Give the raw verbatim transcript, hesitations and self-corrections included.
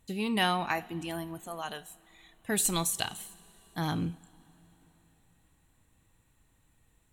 If you know, I've been dealing with a lot of personal stuff. Um,